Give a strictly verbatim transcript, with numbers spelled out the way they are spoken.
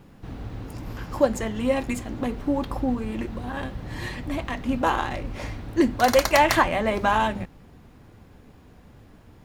ควรจะเรียกดิฉันไปพูดคุยหรือว่าได้อธิบายหรือว่าได้แก้ไขอะไรบ้าง